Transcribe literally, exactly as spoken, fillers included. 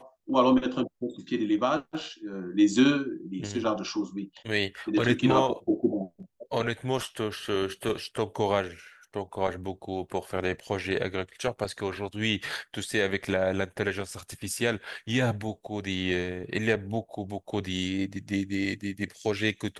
ou alors mettre un peu sur pied d'élevage, euh, les œufs, les, ce genre de choses, oui. Oui, C'est des trucs qui honnêtement, beaucoup. honnêtement, je te, je, je te- je t'encourage. Je t'encourage beaucoup pour faire des projets agriculture parce qu'aujourd'hui, tu sais, avec la, l'intelligence artificielle, il y a beaucoup des, euh, il y a beaucoup, beaucoup des, des, des, des, des des projets que